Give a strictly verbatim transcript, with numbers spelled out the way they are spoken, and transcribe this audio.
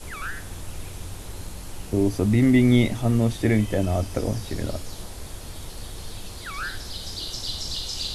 そうそう、ビンビンに反応してるみたいなのあったかもしれない。